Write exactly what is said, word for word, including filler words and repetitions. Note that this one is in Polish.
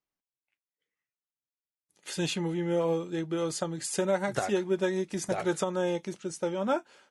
W sensie mówimy o jakby o samych scenach akcji, tak. jakby tak jak jest nakręcone, tak. jak jest przedstawione?